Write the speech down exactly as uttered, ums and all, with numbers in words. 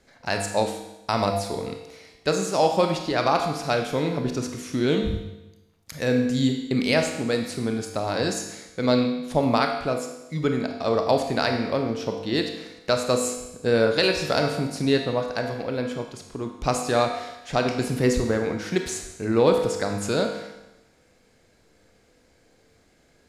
als auf Amazon. Das ist auch häufig die Erwartungshaltung, habe ich das Gefühl, die im ersten Moment zumindest da ist, wenn man vom Marktplatz über den oder auf den eigenen Online-Shop geht, dass das äh, relativ einfach funktioniert. Man macht einfach einen Online-Shop, das Produkt passt ja, schaltet ein bisschen Facebook-Werbung und schnips, läuft das Ganze.